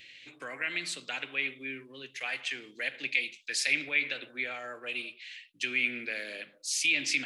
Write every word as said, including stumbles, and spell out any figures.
programming. So that way we really try to replicate the same way that we are already doing the C N C